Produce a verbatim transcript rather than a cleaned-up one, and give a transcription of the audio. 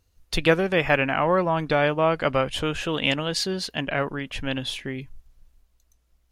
Together they had an hour-long dialogue about social analysis and outreach ministry.